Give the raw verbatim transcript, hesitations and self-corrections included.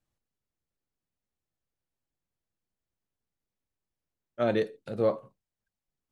Allez, à toi.